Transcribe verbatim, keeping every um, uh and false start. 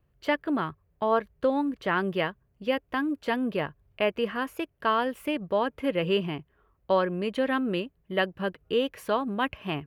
चकमा और तोंगचांग्या या तंचंग्या ऐतिहासिक काल से बौद्ध रहे हैं और मिजोरम में लगभग एक सौ मठ हैं।